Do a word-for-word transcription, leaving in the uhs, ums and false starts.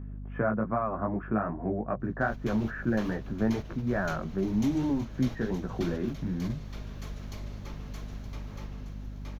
שהדבר המושלם הוא אפליקציה מושלמת ונקייה ועם מינימום פיצ'רים וכולי, mm-hmm.